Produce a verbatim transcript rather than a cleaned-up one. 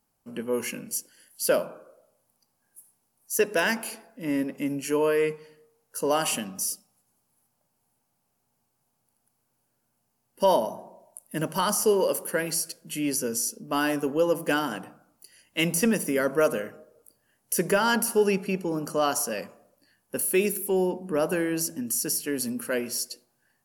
of devotions. So, sit back and enjoy Colossians. Paul, an apostle of Christ Jesus by the will of God, and Timothy, our brother, to God's holy people in Colossae, the faithful brothers and sisters in Christ,